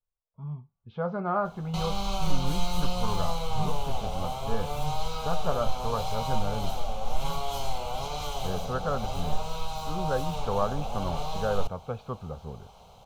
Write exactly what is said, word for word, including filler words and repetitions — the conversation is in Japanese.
うん、幸せにならなくてもいいよっていう無意識の心がブロックしてしまって、だから人は幸せになれるんです。えー、それからですね、運がいい人悪い人の違いはたった一つだそうです。